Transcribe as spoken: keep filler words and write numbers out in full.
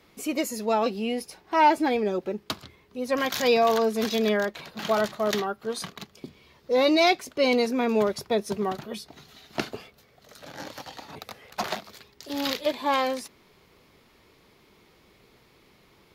See, this is well used. Ah, it's not even open. These are my Crayolas and generic watercolor markers. The next bin is my more expensive markers. And it has